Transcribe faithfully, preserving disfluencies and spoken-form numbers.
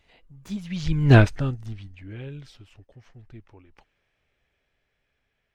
Dix-huit gymnastes individuels se sont confrontés pour les